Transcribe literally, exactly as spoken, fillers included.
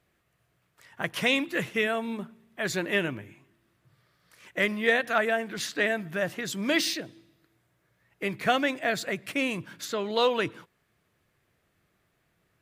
I came to him as an enemy, and yet I understand that his mission in coming as a king so lowly